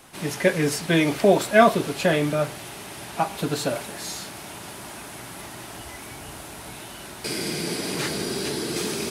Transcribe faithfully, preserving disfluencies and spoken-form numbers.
is, is being forced out of the chamber up to the surface.